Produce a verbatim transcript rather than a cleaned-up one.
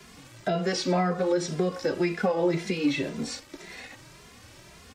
of this marvelous book that we call Ephesians.